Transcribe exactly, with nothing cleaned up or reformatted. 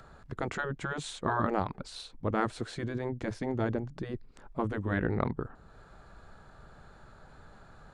The contributors are anonymous, but I have succeeded in guessing the identity of the greater number.